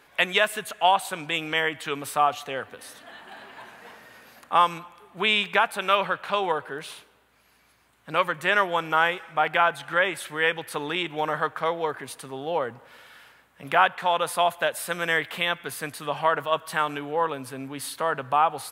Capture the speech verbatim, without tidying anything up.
And yes, it's awesome being married to a massage therapist. Um, we got to know her coworkers, and over dinner one night, by God's grace, we were able to lead one of her coworkers to the Lord. And God called us off that seminary campus into the heart of uptown New Orleans, and we started a Bible study.